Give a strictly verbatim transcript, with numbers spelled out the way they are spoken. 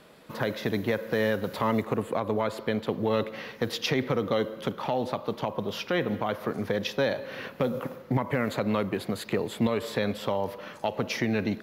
It takes you to get there, the time you could have otherwise spent at work. It's cheaper to go to Coles up the top of the street and buy fruit and veg there. But my parents had no business skills, no sense of opportunity